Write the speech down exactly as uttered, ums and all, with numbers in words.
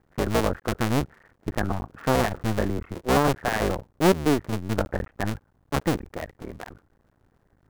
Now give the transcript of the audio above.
férmagasgatani, hiszen a saját művelési olajfája ott díszik Budapesten, a Téli kertjében.